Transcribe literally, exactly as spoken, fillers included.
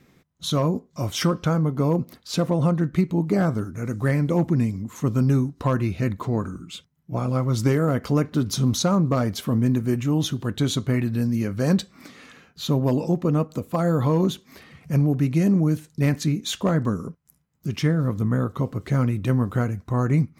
So, a short time ago, several hundred people gathered at a grand opening for the new party headquarters. While I was there, I collected some sound bites from individuals who participated in the event. So we'll open up the fire hose, and we'll begin with Nancy Schreiber, the chair of the Maricopa County Democratic Party,